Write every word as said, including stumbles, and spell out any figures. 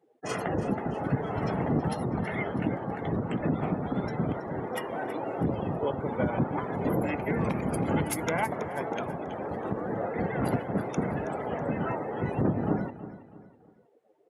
Welcome back. Thank you. Good to be back.